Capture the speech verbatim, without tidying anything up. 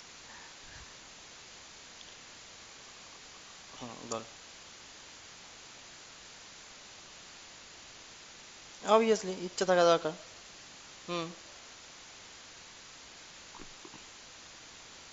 হুম বল। Obviously ইচ্ছা থাকা দরকার। হুম